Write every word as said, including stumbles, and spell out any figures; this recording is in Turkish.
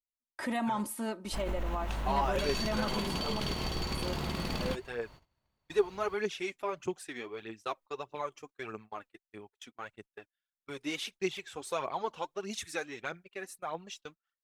kremamsı bir şeyleri var. Yine Aa, böyle evet, krema değil ama evet evet. Bir de bunlar böyle şey falan çok seviyor. Böyle Zapka'da falan çok görüyorum markette, o küçük markette. Böyle değişik değişik soslar var ama tatları hiç güzel değil. Ben bir keresinde almıştım.